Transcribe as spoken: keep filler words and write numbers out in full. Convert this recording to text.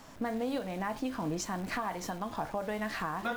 มันไม่อยู่ในหน้าที่ของดิฉันค่ะดิฉันต้องขอโทษด้วยนะคะ